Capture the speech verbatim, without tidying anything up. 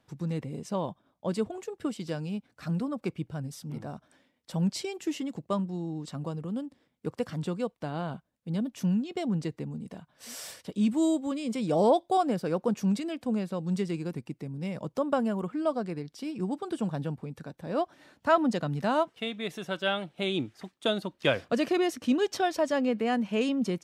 부분에 대해서 어제 홍준표 시장이 강도 높게 비판했습니다. 음. 정치인 출신이 국방부 장관으로는 역대 간 적이 없다. 왜냐하면 중립의 문제 때문이다. 자, 이 부분이 이제 여권에서 여권 중진을 통해서 문제 제기가 됐기 때문에 어떤 방향으로 흘러가게 될지 이 부분도 좀 관전 포인트 같아요. 다음 문제 갑니다. 케이비에스 사장 해임 속전속결. 어제 케이비에스 김의철 사장에 대한 해임 제치